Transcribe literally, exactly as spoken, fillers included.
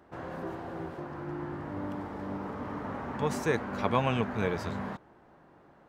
버스에 가방을 놓고 내려서